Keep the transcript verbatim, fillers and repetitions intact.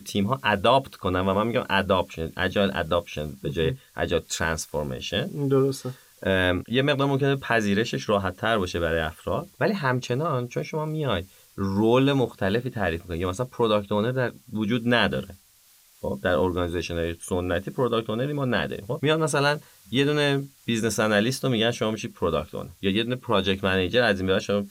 تیم‌ها اداپت کنن و من میگم اداپشن، اجایل اداپشن به جای اجایل ترانسفورمیشن. درسته. یه مقدار ممکنه پذیرشش راحت‌تر باشه برای افراد، ولی همچنان چون شما میای رول مختلفی تعریف می‌کنی، یا مثلا پروداکت اونر در وجود نداره. خب در ارگانیزیشن‌های سنتی پروداکت اونری ما نداریم. خب میاد مثلا یه دونه بیزنس آنالیست رو میگن شما میشی پروداکت اونر، یا یه دونه پروژکت منیجر از این به بعد شما